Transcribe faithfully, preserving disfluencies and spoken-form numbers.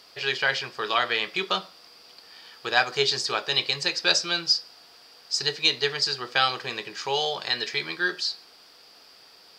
Facial extraction for larvae and pupa, with applications to authentic insect specimens. Significant differences were found between the control and the treatment groups.